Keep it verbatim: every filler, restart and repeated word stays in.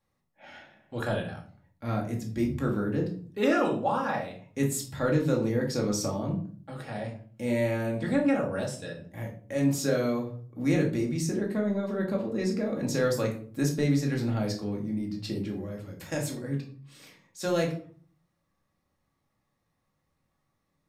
We'll cut it out. Uh, it's Big Perverted. Ew, why? It's part of the lyrics of a song. Okay. And you're going to get arrested. And so we had a babysitter coming over a couple days ago, and Sarah was like, this babysitter's in high school. You need to change your Wi-Fi password. So, like,